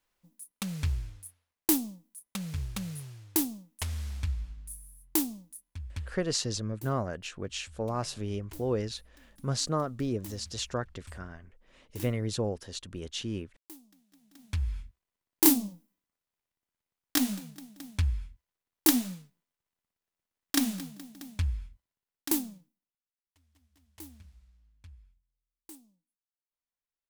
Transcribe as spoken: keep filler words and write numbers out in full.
Criticism of knowledge, which philosophy employs, must not be of this destructive kind, if any result is to be achieved.